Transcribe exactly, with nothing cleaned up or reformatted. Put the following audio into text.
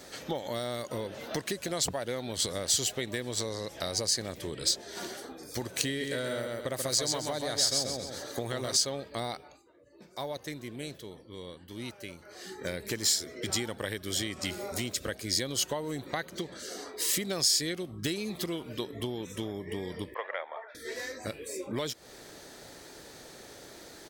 Bom, uh, por que que nós paramos, uh, suspendemos as, as assinaturas? Porque uh, para fazer uma avaliação com relação a ao atendimento do, do item uh, que eles pediram para reduzir de vinte para quinze anos, qual é o impacto financeiro dentro do, do, do, do, do programa. Uh, lógico.